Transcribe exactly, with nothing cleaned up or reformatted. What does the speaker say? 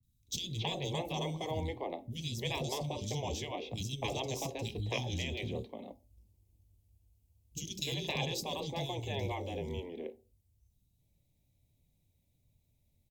من دقیقا دارم کارمو میکنم. ویل از من خواست که ماجی باشم. ازم میخواد حس تعلیق ایجاد کنم. جوری تعلیق درست نکن که انگار داره میمیره.